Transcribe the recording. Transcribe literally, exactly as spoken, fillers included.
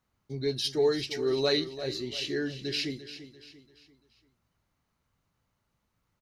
Some good stories to relate as he sheared the sheep.